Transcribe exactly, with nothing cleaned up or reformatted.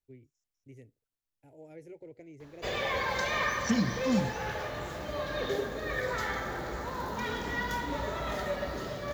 Uy, dicen. Ah, o a veces lo colocan y dicen gratuito. Sí.